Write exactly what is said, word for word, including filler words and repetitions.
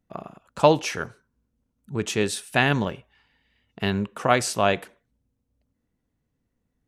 uh, culture, which is family and Christ-like